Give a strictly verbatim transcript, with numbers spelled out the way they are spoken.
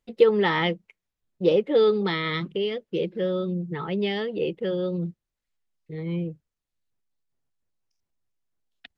Nói chung là dễ thương mà, ký ức dễ thương, nỗi nhớ dễ thương. Đây.